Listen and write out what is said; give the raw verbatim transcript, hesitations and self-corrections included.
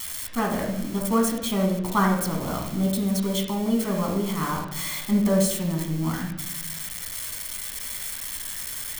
Brother, the force of charity quiets our will, making us wish only for what we have and thirst for nothing more.